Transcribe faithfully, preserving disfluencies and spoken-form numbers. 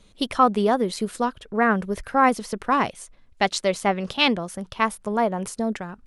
He called the others, who flocked round with cries of surprise, fetched their seven candles, and cast the light on Snowdrop.